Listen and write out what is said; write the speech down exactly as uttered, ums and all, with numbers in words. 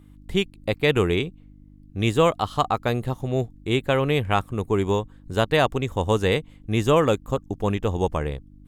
ঠিক একেদৰেই, নিজৰ আশা-আকাংক্ষাসমূহ এই কাৰণেই হ্ৰাস নকৰিব যাতে আপুনি সহজে নিজৰ লক্ষ্যত উপনীত হ'ব পাৰে।